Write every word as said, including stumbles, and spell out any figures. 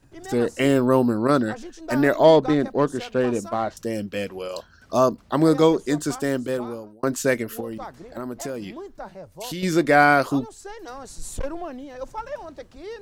and Roman Runner, and they're all being orchestrated by Stan Bedwell. Um, I'm going to go into Stan Bedwell one second for you, and I'm going to tell you, he's a guy who